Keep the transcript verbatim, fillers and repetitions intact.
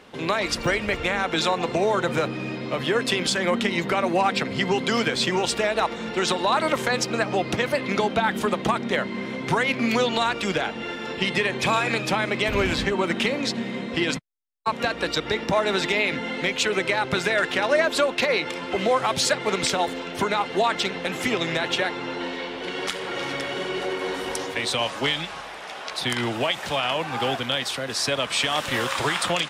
Nice. Braden McNabb is on the board of the of your team saying, okay, you've got to watch him. He will do this. He will stand up. There's a lot of defensemen that will pivot and go back for the puck there. Braden will not do that. He did it time and time again with his, here with the Kings. He has stopped that. That's a big part of his game. Make sure the gap is there. Kaliev's okay, but more upset with himself for not watching and feeling that check. Face-off win to White Cloud. The Golden Knights try to set up shop here. three twenty.